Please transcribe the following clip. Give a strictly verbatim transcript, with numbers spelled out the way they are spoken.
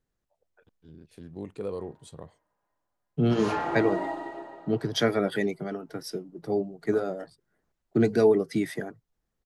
في البول كده بروق بصراحة. امم حلوة دي. ممكن تشغل أغاني كمان وأنت س- بتعوم وكده، يكون الجو لطيف يعني.